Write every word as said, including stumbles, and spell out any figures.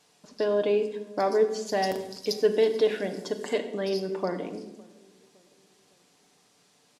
Roberts said, It's a bit different to pit lane reporting.